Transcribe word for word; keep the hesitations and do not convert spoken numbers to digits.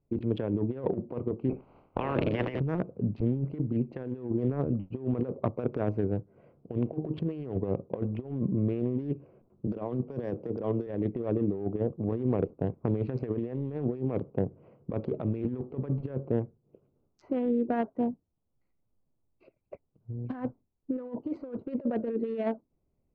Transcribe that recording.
बीच में चालू हो गया ऊपर, क्योंकि और ये ना जिनके बीच चालू हो गए ना, जो मतलब अपर क्लासेस है उनको कुछ नहीं होगा, और जो मेनली ग्राउंड पे रहते हैं, ग्राउंड रियलिटी वाले लोग हैं, वही मरते हैं हमेशा, सिविलियन में वही मरते हैं, बाकी अमीर लोग तो बच जाते हैं। सही बात है। हम्म, हाँ, लोगों की सोच भी तो बदल रही है।